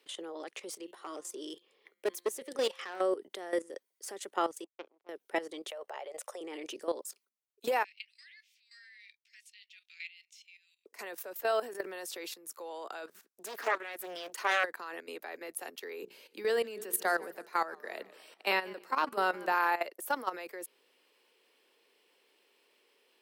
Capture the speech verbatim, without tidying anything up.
national electricity policy, but specifically, how does such a policy fit into President Joe Biden's clean energy goals? Yeah, in order for President Joe Biden to kind of fulfill his administration's goal of decarbonizing the entire economy by mid-century, you really need to start with the power grid. And the problem that some lawmakers